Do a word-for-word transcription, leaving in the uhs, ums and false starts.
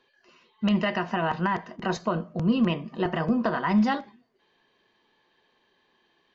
Mentre que fra Bernat respon humilment la pregunta de l'àngel.